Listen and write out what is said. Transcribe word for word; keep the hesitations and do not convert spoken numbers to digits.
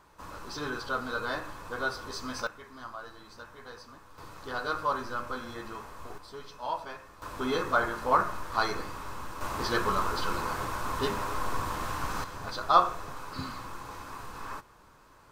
इसलिए रजिस्टर हमने लगाया, बिकॉज इसमें सर्किट में हमारे जो ये सर्किट है इसमें कि अगर फॉर एग्जांपल ये जो स्विच ऑफ है तो ये बाय डिफ़ॉल्ट हाई रहे, इसलिए पुल अप रजिस्टर लगाया। ठीक, अच्छा अब